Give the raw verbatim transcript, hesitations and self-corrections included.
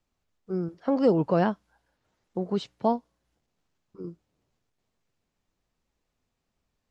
응, 한국에 올 거야? 오고 싶어? 응.